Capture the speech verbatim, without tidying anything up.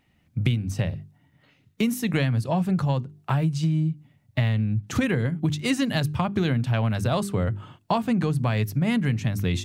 Bin se. Instagram is often called I G, and Twitter, which isn't as popular in Taiwan as elsewhere, often goes by its Mandarin translation,